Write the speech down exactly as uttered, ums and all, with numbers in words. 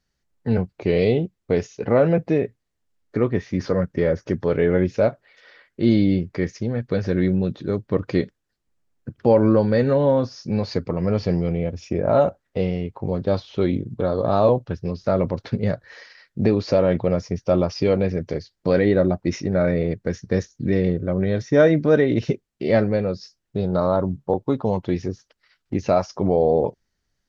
Ok, pues realmente creo que sí son actividades que podré realizar y que sí me pueden servir mucho porque por lo menos, no sé, por lo menos en mi universidad, eh, como ya soy graduado, pues nos da la oportunidad de usar algunas instalaciones, entonces podré ir a la piscina de, pues, de, de la universidad y podré ir, y al menos eh, nadar un poco y como tú dices, quizás como